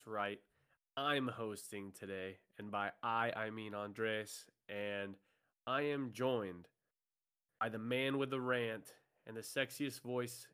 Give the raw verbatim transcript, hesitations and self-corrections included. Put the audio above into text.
right. I'm hosting today, and by I, I mean Andres, and I am joined by the man with the rant and the sexiest voice